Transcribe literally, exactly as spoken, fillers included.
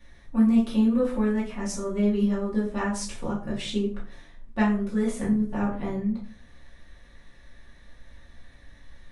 When they came before the castle, they beheld a vast flock of sheep, boundless and without end.